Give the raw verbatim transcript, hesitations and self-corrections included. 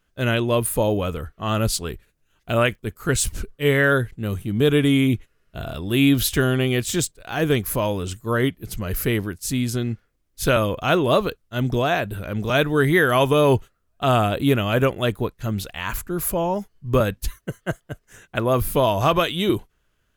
and I love fall weather, honestly. I like the crisp air, no humidity, uh, leaves turning. It's just, I think fall is great. It's my favorite season. So I love it. I'm glad. I'm glad we're here. Although, uh, you know, I don't like what comes after fall, but I love fall. How about you?